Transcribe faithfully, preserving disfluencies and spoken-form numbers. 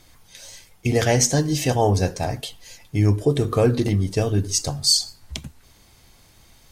Il reste indifférent aux attaques et au protocole délimiteur de distance.